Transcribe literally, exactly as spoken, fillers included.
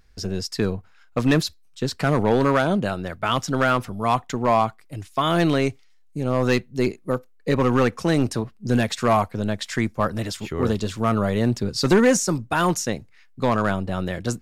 of this too, of nymphs just kind of rolling around down there, bouncing around from rock to rock. And finally, you know, they, they are able to really cling to the next rock or the next tree part, and they just sure. or they just run right into it. So there is some bouncing going around down there. Does